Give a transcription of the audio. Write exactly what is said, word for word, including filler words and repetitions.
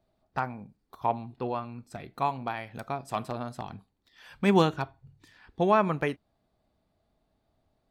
ตั้งคอมตวงใส่กล้องไปแล้วก็สอนสอนสอนไม่เวิร์คครับเพราะว่ามันไป